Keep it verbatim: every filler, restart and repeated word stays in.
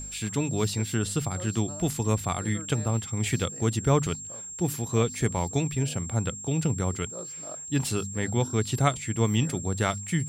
使中国刑事司法制度不符合法律正当程序的国际标准，不符合确保公平审判的公正标准。因此，美国和其他许多民主国家拒